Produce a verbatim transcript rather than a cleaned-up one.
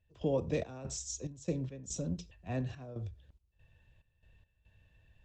support the arts in Saint Vincent and have